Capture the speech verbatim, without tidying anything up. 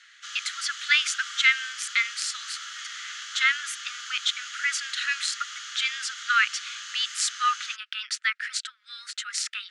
It was a place of gems and sorcery, gems in which imprisoned hosts of the jinns of light beat sparkling against their crystal walls to escape.